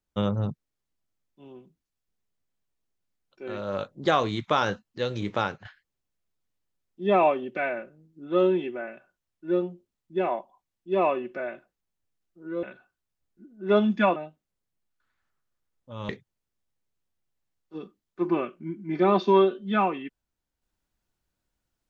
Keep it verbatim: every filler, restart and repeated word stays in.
嗯嗯，对，呃，要一半扔一半。要一半扔一半，扔要要一半扔扔掉呢？呃，呃，不不，你你刚刚说要一